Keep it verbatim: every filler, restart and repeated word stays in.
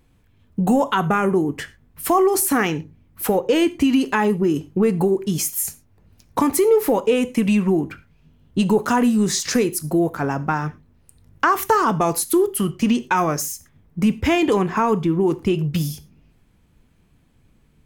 go Aba Road, follow sign for A three highway wey go east. Continue for A three road, e go carry you straight go Calabar. After about two to three hours, depend on how the road take be,